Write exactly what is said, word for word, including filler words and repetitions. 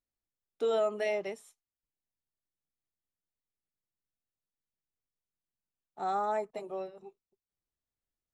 ¿Tú de dónde eres? Ay, tengo,